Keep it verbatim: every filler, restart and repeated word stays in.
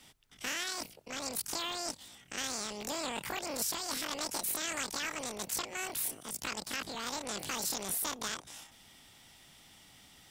Hi, my name's Carrie. I am doing a recording to show you how to make it sound like Alvin and the Chipmunks. That's probably copyrighted, and I probably shouldn't have said that.